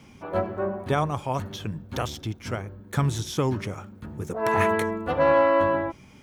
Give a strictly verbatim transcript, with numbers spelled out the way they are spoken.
Down a hot and dusty track comes a soldier with a pack.